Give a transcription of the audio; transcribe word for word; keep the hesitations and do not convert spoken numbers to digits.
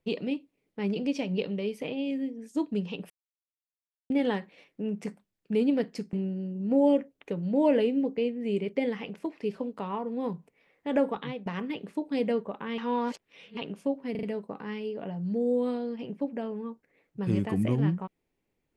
nghiệm ấy, và những cái trải nghiệm đấy sẽ giúp mình hạnh phúc. Nên là, ừm, thực nếu như mà trực mua, kiểu, mua lấy một cái gì đấy tên là hạnh phúc thì không có, đúng không? Nó đâu có ai bán hạnh phúc hay đâu có ai ho hạnh phúc hay đâu có ai, gọi là, mua hạnh phúc đâu, đúng không? Mà người Ừ, ta cũng sẽ là đúng. có